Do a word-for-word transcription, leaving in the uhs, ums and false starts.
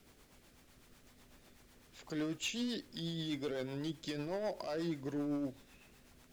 включи игры не кино а игру